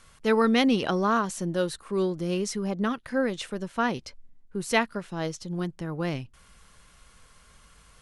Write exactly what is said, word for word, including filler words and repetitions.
There were many, alas, in those cruel days who had not courage for the fight, who sacrificed and went their way.